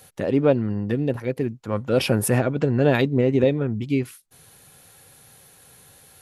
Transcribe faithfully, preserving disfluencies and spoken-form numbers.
تقريبا من ضمن الحاجات اللي ما بقدرش انساها ابدا ان انا عيد ميلادي دايما بيجي